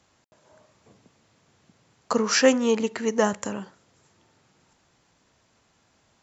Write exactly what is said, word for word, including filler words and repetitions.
крушение ликвидатора